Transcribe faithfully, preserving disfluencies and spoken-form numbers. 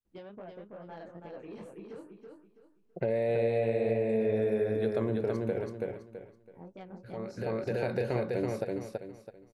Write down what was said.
Ya me paraste por una de las categorías. ¿Y tú? ¿Y tú? Eh, yo también, yo también, pero espera, espera, espera. Ah, ya no, ya no. Déjame, déjame, déjame, déjame pensar.